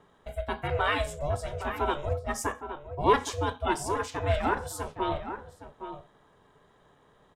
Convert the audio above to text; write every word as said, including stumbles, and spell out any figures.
Até mais, gols, a gente vai falar muito dessa ótima atuação, acho que a melhor do São Paulo.